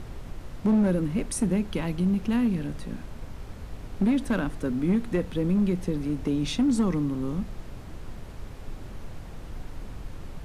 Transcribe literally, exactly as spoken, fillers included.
Bunların hepsi de gerginlikler yaratıyor. Bir tarafta büyük depremin getirdiği değişim zorunluluğu,